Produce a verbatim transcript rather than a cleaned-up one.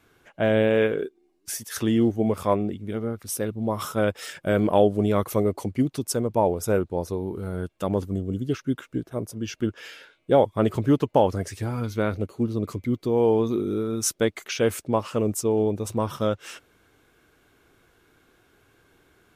äh, seit klein auf, wo man kann irgendwie etwas selber machen, ähm, auch wo ich angefangen habe, Computer zusammenbauen selber, also äh, damals, wo ich, wo ich Videospiele gespielt habe zum Beispiel, ja, habe ich Computer gebaut, dann habe ich gesagt, ja, es wäre noch cool, so ein Computer-Spec-Geschäft machen und so und das machen.